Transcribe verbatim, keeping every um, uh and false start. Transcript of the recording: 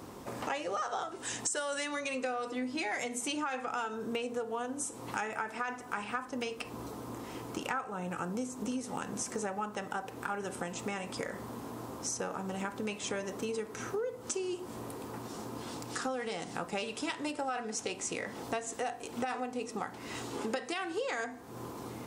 I love them. So then we're going to go through here and see how I've um, made the ones. I, I've had, I have to make the outline on this, these ones because I want them up out of the French manicure. So I'm going to have to make sure that these are pretty colored in, okay? You can't make a lot of mistakes here. That's uh, that one takes more. But down here,